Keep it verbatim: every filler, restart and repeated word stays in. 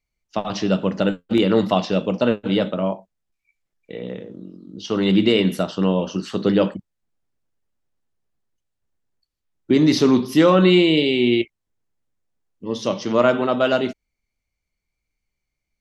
facili da portare via, non facili da portare via, però eh, sono in evidenza, sono sul- sotto gli occhi. Quindi soluzioni, non so, ci vorrebbe una bella riflessione.